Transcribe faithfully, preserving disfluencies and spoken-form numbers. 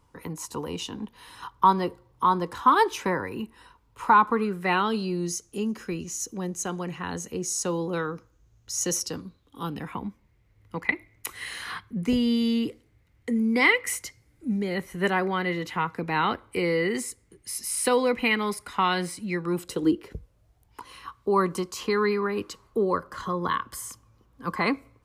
installation. On the on the contrary, property values increase when someone has a solar system on their home. Okay. The next myth that I wanted to talk about is solar panels cause your roof to leak or deteriorate or collapse. Okay.